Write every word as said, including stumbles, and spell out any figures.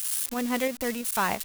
one hundred thirty-five.